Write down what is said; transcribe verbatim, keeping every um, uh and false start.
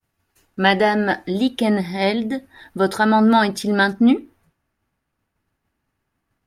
Madame Lichtenheld, votre amendement est-il maintenu ?